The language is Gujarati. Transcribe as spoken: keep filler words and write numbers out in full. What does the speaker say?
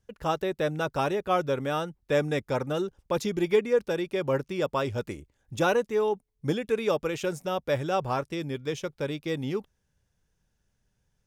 ખાતે તેમના કાર્યકાળ દરમિયાન તેમને કર્નલ પછી બ્રિગેડિયર તરીકે બઢતી અપાઈ હતી, જ્યારે તેઓ મિલિટરી ઓપરેશન્સના પહેલા ભારતીય નિર્દેશક તરીકે નિયુક્ત